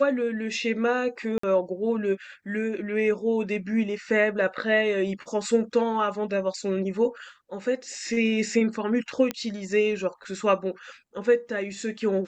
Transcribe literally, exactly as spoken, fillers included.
vois le, le schéma que, euh, en gros, le, le, le héros au début il est faible, après euh, il prend son temps avant d'avoir son niveau. En fait, c'est, c'est une formule trop utilisée, genre que ce soit bon. En fait, t'as eu ceux qui ont